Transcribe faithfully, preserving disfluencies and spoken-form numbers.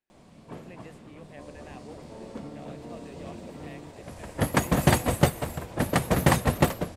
เล่นเจสกีก็แพงมาในหน้าบุ๊กเดี๋ยวก็เรือยอชต์ก็แพง